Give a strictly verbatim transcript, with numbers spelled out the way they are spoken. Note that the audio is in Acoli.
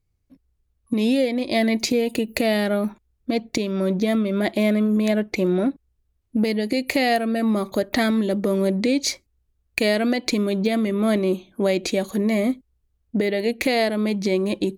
Niye ni en tye ki kero me timo jami ma en mito timo, bedo ki kero me moko tam labongo dic, kero me timo jami moni wa ityekonne, bedo ki kero me jenge i